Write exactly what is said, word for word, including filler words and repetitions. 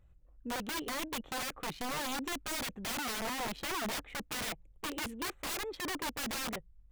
मिगी एह् दिक्खियै खुशी होई जे भारत दा माली मिशन बड़ा क्षुतर ऐ ते इसगी फौरन शुरू कीता जाह्ग।